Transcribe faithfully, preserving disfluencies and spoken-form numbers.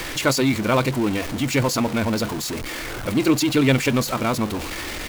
Čka se jich drala ke kůlně, div, že ho samotného nezakousli. Vnitru cítil jen všednost a prázdnotu.